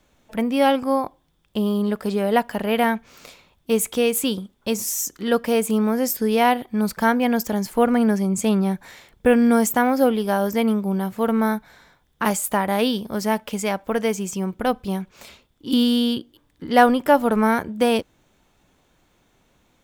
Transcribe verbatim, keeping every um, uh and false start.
He aprendido algo en lo que llevo de la carrera, es que sí, es lo que decidimos estudiar, nos cambia, nos transforma y nos enseña, pero no estamos obligados de ninguna forma a estar ahí, o sea, que sea por decisión propia. Y la única forma de